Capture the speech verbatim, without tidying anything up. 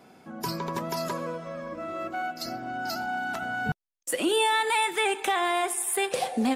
सैया ने देखा ऐसे मैं